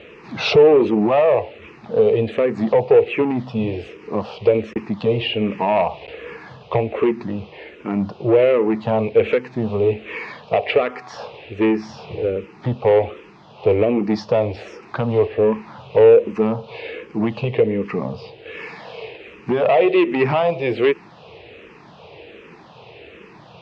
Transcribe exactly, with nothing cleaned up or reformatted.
shows where, uh, in fact, the opportunities of densification are concretely, and where we can effectively attract these uh, people, the long-distance commuter or the weekly commuters. The idea behind this